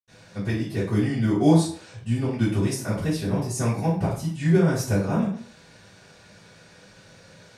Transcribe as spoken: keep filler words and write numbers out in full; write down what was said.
Un pays qui a connu une hausse du nombre de touristes impressionnante et c'est en grande partie dû à Instagram.